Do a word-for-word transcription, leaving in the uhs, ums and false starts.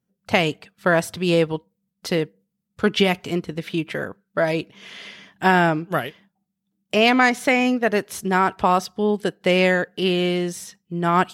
take for us to be able to project into the future, right? Um, right. Am I saying that it's not possible that there is not